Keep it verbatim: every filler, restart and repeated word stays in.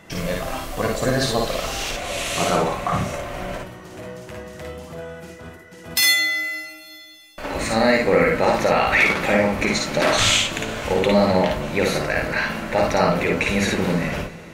これこれで育ったからまたかな。幼い頃にバターいっぱい乗っけちった大人の良さだよな。バターの量気にするもんね。